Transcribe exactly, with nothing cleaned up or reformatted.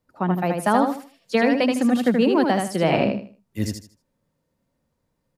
quantified self. Jerry, thanks so much for being with us today. It's